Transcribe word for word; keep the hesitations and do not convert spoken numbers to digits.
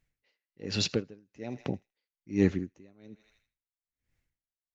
Eso es perder el tiempo y definitivamente